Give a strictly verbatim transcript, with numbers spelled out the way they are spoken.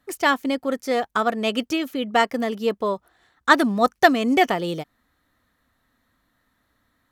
സ്റ്റാഫിനെക്കുറിച്ച് അവർ negative feedback നൽകിയപ്പോ അത് മൊത്തം എൻറെ തലയിലാ.